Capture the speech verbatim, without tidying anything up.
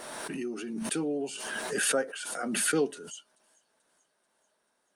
using tools, effects and filters.